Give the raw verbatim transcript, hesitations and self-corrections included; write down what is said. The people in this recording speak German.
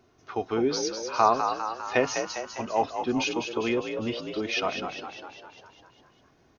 Porös, hart, fest und auch dünn strukturiert nicht durchscheinend.